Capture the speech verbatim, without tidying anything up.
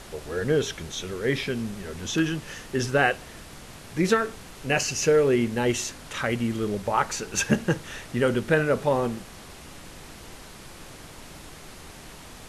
awareness, consideration, you know, decision, is that these aren't necessarily nice, tidy little boxes. You know, depending upon